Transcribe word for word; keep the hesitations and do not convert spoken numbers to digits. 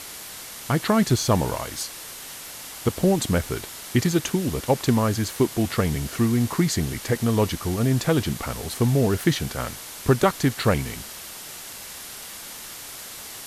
I try to summarize. The Paunce method. It is a tool that optimizes football training through increasingly technological and intelligent panels for more efficient and productive training.